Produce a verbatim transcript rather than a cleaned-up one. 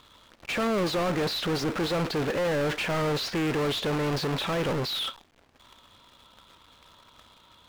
Charles August was the presumptive heir of Charles Theodore's domains and titles.